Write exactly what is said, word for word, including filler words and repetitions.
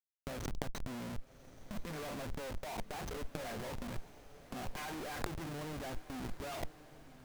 interrupt my flow of thought. That's okay, I welcome it. Uh, Abby, after good morning, that's to you as well.